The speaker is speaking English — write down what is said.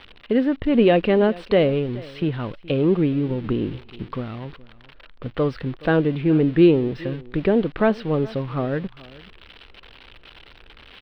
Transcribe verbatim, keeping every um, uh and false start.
"It is a pity I cannot stay and see how angry you will be," he growled. "But those confounded human beings have begun to press one so hard."